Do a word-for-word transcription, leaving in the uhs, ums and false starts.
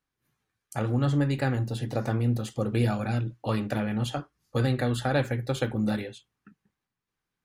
Algunos medicamentos y tratamientos por vía oral o intravenosa pueden causar efectos secundarios.